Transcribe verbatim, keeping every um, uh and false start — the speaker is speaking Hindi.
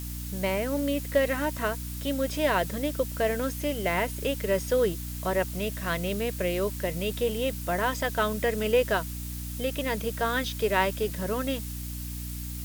मैं उम्मीद कर रहा था कि मुझे आधुनिक उपकरणों से लैस एक रसोई और अपने खाने में प्रयोग करने के लिए बड़ा सा काउंटर मिलेगा, लेकिन अधिकांश किराए के घरों ने